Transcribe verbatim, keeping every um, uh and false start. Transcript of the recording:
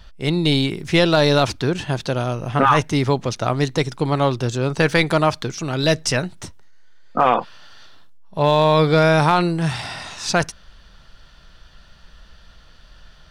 inn í félagið aftur eftir að hann ja. hætti í fótbolta, hann vildi ekkert koma nálægt þessu en þeir fengu hann aftur, svona legend ja. og uh, hann sætti